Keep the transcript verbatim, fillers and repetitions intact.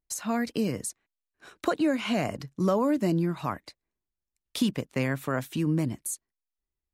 heart is. Put your head lower than your heart. Keep it there for a few minutes.